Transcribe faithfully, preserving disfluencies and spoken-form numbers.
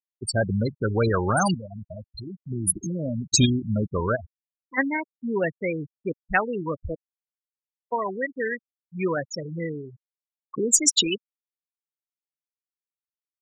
It's had to make their way around them as police moved in to make arrests. And that's U S A's Skip Kelly report. For Winters, U S A News. This is Chief.